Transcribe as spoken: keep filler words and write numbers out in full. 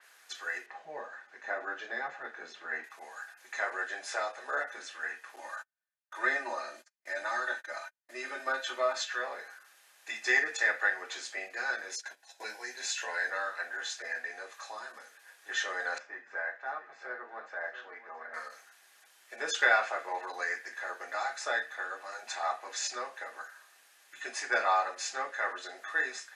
is very poor. The coverage in Africa is very poor. The coverage in South America is very poor. Greenland, Antarctica, and even much of Australia. The data tampering which is being done is completely destroying our understanding of climate. They're showing us the exact opposite of what's actually going on. In this graph, I've overlaid the carbon dioxide curve on top of snow cover. You can see that autumn snow cover has increased,